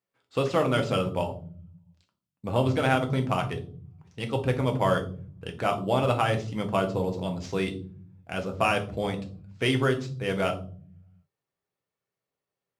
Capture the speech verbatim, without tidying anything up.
So let's start on their side of the ball. Mahomes is going to have a clean pocket. I think he'll pick them apart. They've got one of the highest team implied totals on the slate as a five-point favorite. They have got